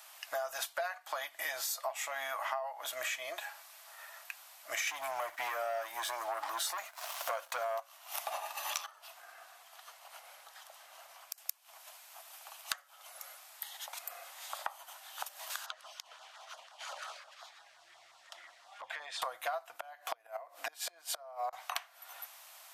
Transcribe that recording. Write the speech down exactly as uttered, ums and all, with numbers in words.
Now this back plate is, I'll show you how it was machined. Machining might be uh, using the word loosely, but uh, okay, so I got the back plate out. This is uh,